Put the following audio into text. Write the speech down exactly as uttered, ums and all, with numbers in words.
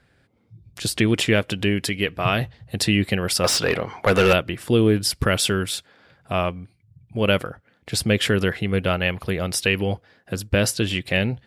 Just do what you have to do to get by until you can resuscitate them, whether that be fluids, pressors, um, whatever. Just make sure they're hemodynamically unstable as best as you can